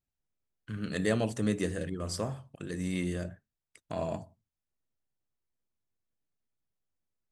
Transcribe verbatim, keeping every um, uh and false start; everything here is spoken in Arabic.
مم، اللي هي مالتي ميديا تقريبا، صح ولا دي؟ اه.